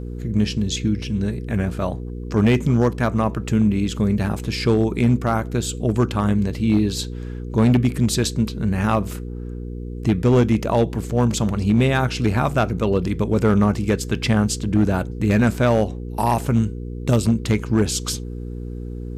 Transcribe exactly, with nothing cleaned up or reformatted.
recognition is huge in the N F L. For Nathan Rourke to have an opportunity, he's going to have to show in practice over time that he is going to be consistent and have the ability to outperform someone. He may actually have that ability, but whether or not he gets the chance to do that, the N F L often doesn't take risks.